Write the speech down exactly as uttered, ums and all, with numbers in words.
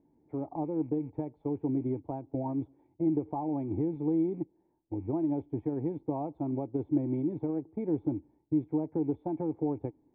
for other big tech social media platforms into following his lead? Well, joining us to share his thoughts on what this may mean is Eric Peterson. He's director of the Center for Tech.